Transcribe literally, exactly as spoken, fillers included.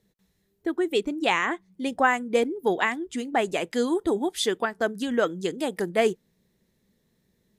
Thưa quý vị thính giả, liên quan đến vụ án chuyến bay giải cứu thu hút sự quan tâm dư luận những ngày gần đây,